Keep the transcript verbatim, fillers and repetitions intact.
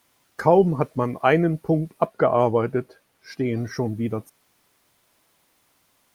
Kaum hat man einen Punkt abgearbeitet, stehen schon wieder